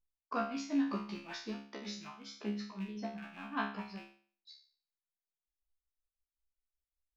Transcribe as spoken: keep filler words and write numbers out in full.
Coneixen a continuació tres nois que els conviden a anar a casa ells.